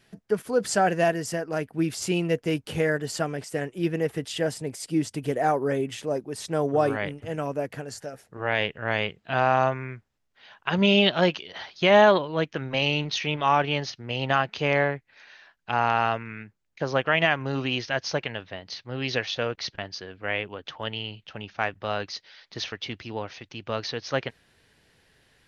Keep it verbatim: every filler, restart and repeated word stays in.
the flip side of that is that, like, we've seen that they care to some extent, even if it's just an excuse to get outraged, like with Snow White Right. and, and all that kind of stuff. Right, right. Um, I mean, like, yeah, like the mainstream audience may not care. Um, because like right now, movies, that's like an event. Movies are so expensive, right? What, twenty, twenty-five bucks just for two people or fifty bucks. So it's like an